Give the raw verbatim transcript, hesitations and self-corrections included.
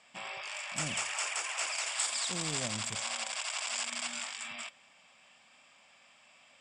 Oh, anjir.